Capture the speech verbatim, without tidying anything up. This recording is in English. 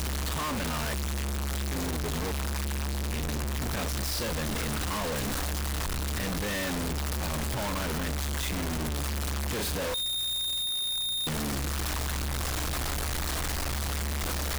Tom and I, who was working in two thousand seven in Holland, and then um, Paul and I went to just that